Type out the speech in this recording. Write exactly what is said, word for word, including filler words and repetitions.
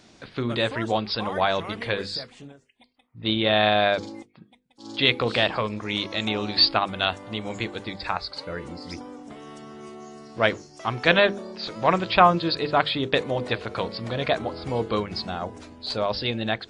food every once in a while because the uh, Jake will get hungry and he'll lose stamina and he won't be able to do tasks very easily. Right, I'm gonna... one of the challenges is actually a bit more difficult, so I'm gonna get some more bones now. So I'll see you in the next